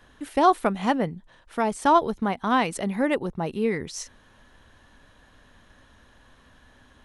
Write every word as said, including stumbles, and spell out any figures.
You fell from heaven, for I saw it with my eyes and heard it with my ears.